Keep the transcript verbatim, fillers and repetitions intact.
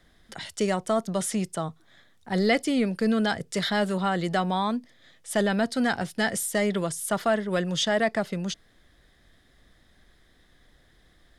احتياطات بسيطة التي يمكننا اتخاذها لضمان سلامتنا أثناء السير والسفر والمشاركة في مش...